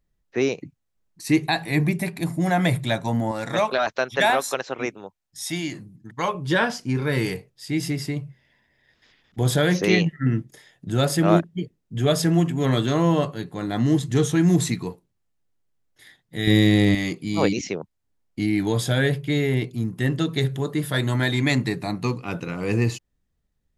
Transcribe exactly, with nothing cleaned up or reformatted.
Sí, Sí, ah, eh, viste que es una mezcla como de mezcla rock, bastante el rock jazz, con esos y- ritmos. sí, rock, jazz y reggae. Sí, sí, sí. Vos sabés que Sí, mm, yo hace no, mucho, yo hace mucho, bueno, yo eh, con la música, yo soy músico. eh, y, buenísimo. y vos sabés que intento que Spotify no me alimente tanto a través de